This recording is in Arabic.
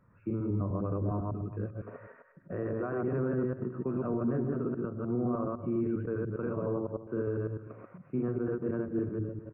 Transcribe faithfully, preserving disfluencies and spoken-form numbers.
إن غربات بعد كده تدخل أو نزل تنظموها كتير بطريقة غلط. في ناس بدأت تنزل